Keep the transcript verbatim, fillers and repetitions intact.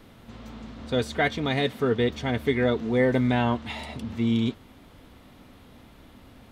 So I was scratching my head for a bit trying to figure out where to mount the